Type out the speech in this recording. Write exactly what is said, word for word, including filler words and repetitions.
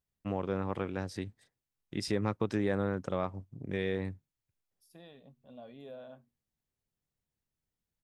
como órdenes horribles así. Y si es más cotidiano en el trabajo. Eh, Sí, en la vida.